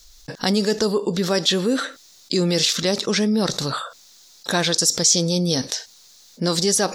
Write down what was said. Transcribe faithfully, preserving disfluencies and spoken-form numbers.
Они готовы убивать живых и умерщвлять уже мертвых. Кажется, спасения нет. Но внезапно